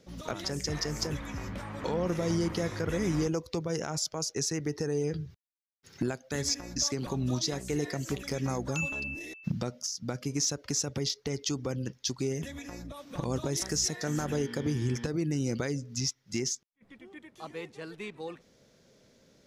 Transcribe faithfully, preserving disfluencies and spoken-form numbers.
अब चल चल चल चल। और भाई ये क्या कर रहे हैं ये लोग? तो भाई आसपास ऐसे ही बैठे रहे हैं। लगता है इस, इस गेम को मुझे अकेले कंप्लीट करना होगा। बस बाकी के सब के सब भाई स्टैचू बन चुके हैं। और भाई इसका शक्ल ना भाई कभी हिलता भी नहीं है भाई। जिस जिस अबे जल्दी बोल।